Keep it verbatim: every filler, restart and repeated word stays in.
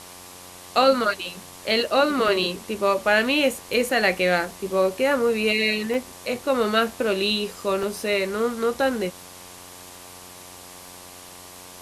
Old Money. El Old Money. Tipo, para mí es esa la que va. Tipo, queda muy bien. Es, es como más prolijo, no sé, no, no tan de